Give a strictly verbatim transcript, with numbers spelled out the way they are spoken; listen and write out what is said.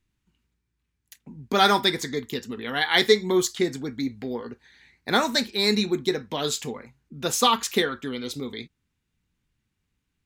but I don't think it's a good kids movie, all right? I think most kids would be bored. And I don't think Andy would get a Buzz toy, the Socks character in this movie.